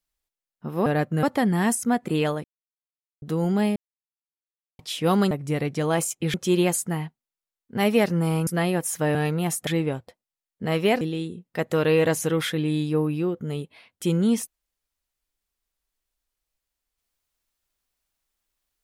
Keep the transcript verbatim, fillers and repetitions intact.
Вот, родной, вот она осмотрела. Думает, о чем и где родилась, и интересно. Наверное, не знает свое место, живет. Наверное, которые разрушили ее уютный, тенистый.